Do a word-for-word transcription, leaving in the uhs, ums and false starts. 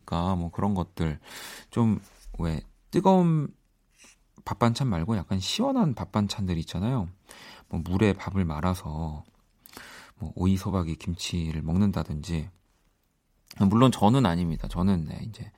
뭐 그런 것들 좀 왜 뜨거운 밥 반찬 말고 약간 시원한 밥 반찬들 있잖아요. 뭐 물에 밥을 말아서 뭐 오이 소박이 김치를 먹는다든지. 물론 저는 아닙니다. 저는 네, 이제